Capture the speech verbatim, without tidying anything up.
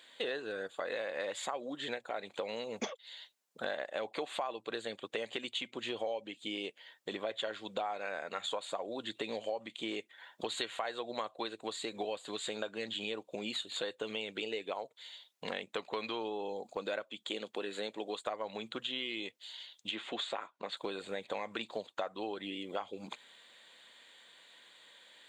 Beleza, é, é saúde, né, cara? Então, é, é o que eu falo, por exemplo, tem aquele tipo de hobby que ele vai te ajudar na, na sua saúde, tem um hobby que você faz alguma coisa que você gosta e você ainda ganha dinheiro com isso, isso aí também é bem legal. Então, quando, quando eu era pequeno, por exemplo, eu gostava muito de, de fuçar nas coisas, né? Então, abrir computador e arrumar.